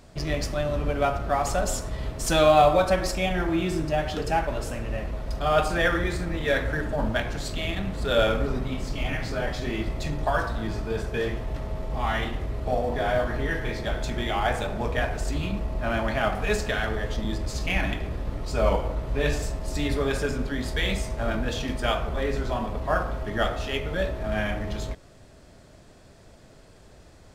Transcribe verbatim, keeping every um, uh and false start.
He's going to explain a little bit about the process. So uh, what type of scanner are we using to actually tackle this thing today? Uh, today we're using the uh, Creaform Metroscan. It's a really neat scanner. So actually two parts. It uses this big eyeball guy over here. It's basically got two big eyes that look at the scene. And then we have this guy we actually use to scan it. So this sees where this is in three D space, and then this shoots out the lasers onto the part to figure out the shape of it, and then we just